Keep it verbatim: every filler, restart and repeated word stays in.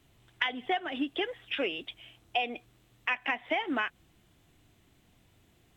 alisema he came straight and akasema